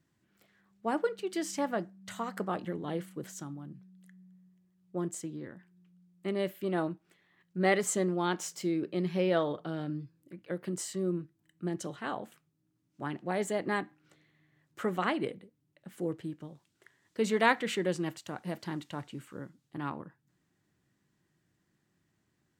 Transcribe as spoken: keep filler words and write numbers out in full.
Why wouldn't you just have a talk about your life with someone once a year? And if, you know, medicine wants to inhale um, or consume mental health, why, why is that not provided for people? Because your doctor sure doesn't have to talk, have time to talk to you for an hour.